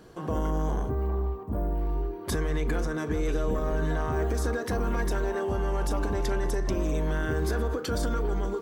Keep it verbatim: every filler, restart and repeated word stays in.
Too many girls and I be the one night. Pissed at the top of my tongue and the women were talking, they turn into demons. Never put trust in a woman who